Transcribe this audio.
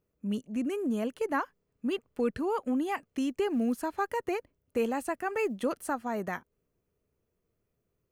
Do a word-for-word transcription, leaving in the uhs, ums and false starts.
ᱢᱤᱫ ᱫᱤᱱᱤᱧ ᱧᱮᱞ ᱠᱮᱫᱟ ᱢᱤᱫ ᱯᱟᱹᱴᱷᱩᱣᱟᱹ ᱩᱱᱤᱭᱟᱜ ᱛᱤ ᱛᱮ ᱢᱩᱸ ᱥᱟᱯᱷᱟ ᱠᱟᱛᱮᱫ ᱛᱮᱞᱟ ᱥᱟᱠᱟᱢ ᱨᱮᱭ ᱡᱚᱫ ᱥᱟᱯᱷᱟᱭᱮᱫᱟ ᱾